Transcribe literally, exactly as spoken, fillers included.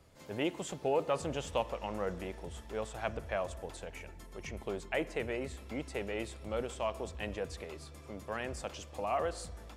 The vehicle support doesn't just stop at on-road vehicles. We also have the power sports section, which includes A T Vs, U T Vs, motorcycles and jet skis, from brands such as Polaris,